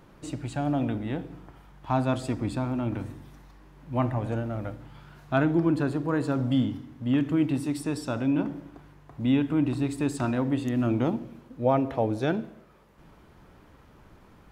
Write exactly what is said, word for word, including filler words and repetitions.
से फैसा होनांदों बियो हाजारसे फैसा होनांदों वन थाउजेंड होनांदों आरो गुबुन सासे फरायसा बी बियो टुवेंटी सिक्स डेज जादोंनो बियो टुवेंटी सिक्स डेज जानायाव बेसे होनांदों वन थाउजेंड